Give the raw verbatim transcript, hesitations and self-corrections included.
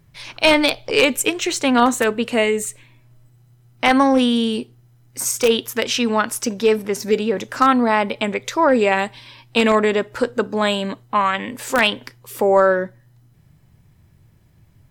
And it, it's interesting also because Emily states that she wants to give this video to Conrad and Victoria in order to put the blame on Frank for